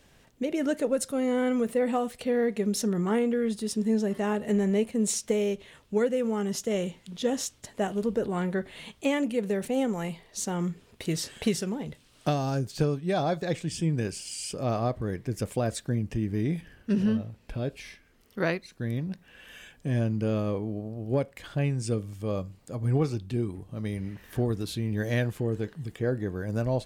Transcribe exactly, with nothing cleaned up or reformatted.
maybe look at what's going on with their healthcare, give them some reminders, do some things like that, and then they can stay where they want to stay just that little bit longer and give their family some peace peace of mind. Uh, so, yeah, I've actually seen this uh, operate. It's a flat screen T V, mm-hmm. uh, touch right. screen. And uh, what kinds of, uh, I mean, what does it do? I mean, for the senior and for the, the caregiver. And then also,